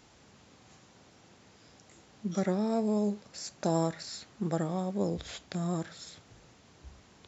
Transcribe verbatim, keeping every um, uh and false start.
бравл старс бравл старс